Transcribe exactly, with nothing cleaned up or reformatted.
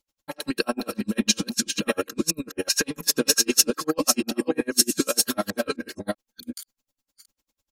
mit anderen Menschen zu starten, senkt das Risiko, eine virtuelle Krankheit.